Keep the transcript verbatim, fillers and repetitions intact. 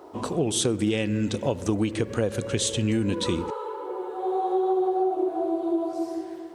Also the end of the week of prayer for Christian unity.